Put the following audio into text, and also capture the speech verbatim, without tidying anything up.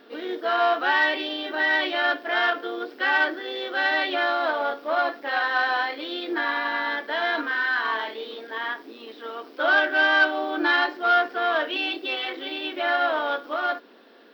Выговаривая правду, сказывая, под калина да малина. И шо кто же у нас в Совете живет, вот